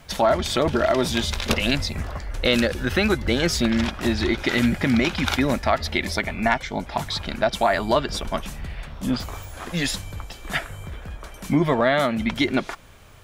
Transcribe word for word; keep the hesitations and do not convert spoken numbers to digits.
I was sober. I was just dancing. And the thing with dancing is it can, it can make you feel intoxicated. It's like a natural intoxicant. That's why I love it so much. You just, you just move around. You be getting the